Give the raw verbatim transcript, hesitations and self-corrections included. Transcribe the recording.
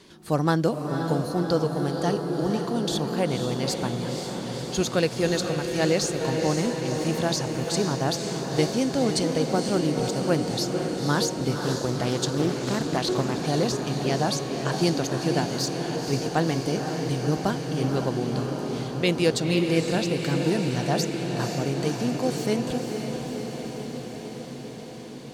formando un conjunto documental único en su género en España. Sus colecciones comerciales se componen en cifras aproximadas de ciento ochenta y cuatro libros de cuentas, más de cincuenta y ocho mil cartas comerciales enviadas a cientos de ciudades, principalmente de Europa y el Nuevo Mundo, veintiocho mil letras de cambio enviadas a cuarenta y cinco centros